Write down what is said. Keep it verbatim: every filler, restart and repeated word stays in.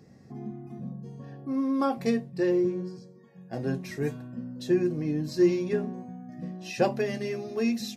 Market days and a trip to the museum, shopping in weeks